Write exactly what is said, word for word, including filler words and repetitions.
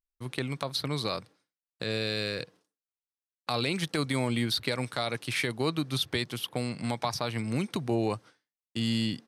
que ele não estava sendo usado. É... Além de ter o Dion Lewis, que era um cara que chegou do, dos Patriots com uma passagem muito boa e,